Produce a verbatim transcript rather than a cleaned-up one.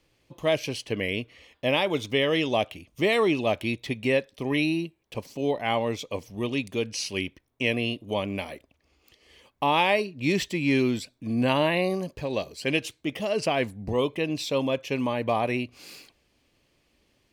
precious to me, and I was very lucky, very lucky to get three to four hours of really good sleep any one night. I used to use nine pillows, and it's because I've broken so much in my body.